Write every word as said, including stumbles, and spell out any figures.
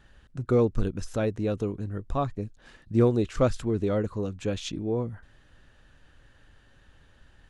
The girl put it beside the other in her pocket, the only trustworthy article of dress she wore.